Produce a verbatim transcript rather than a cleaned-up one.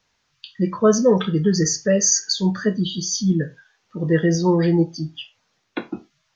Les croisements entre les deux espèces sont très difficiles pour des raisons génétiques.